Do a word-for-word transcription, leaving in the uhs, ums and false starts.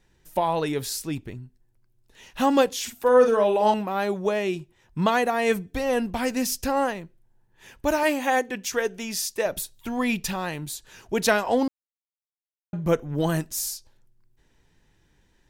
folly of sleeping. How much further along my way might I have been by this time? But I had to tread these steps three times, which I only but once.